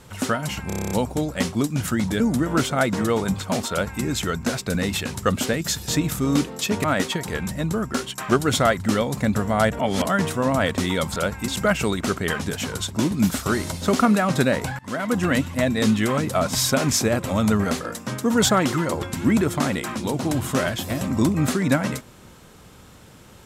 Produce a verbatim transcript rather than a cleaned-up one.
Fresh, local, and gluten-free New Riverside Grill in Tulsa is your destination. From steaks, seafood, chicken, fried chicken, and burgers, Riverside Grill can provide a large variety of specially prepared dishes, gluten-free. So come down today, grab a drink, and enjoy a sunset on the river. Riverside Grill, redefining local, fresh, and gluten-free dining.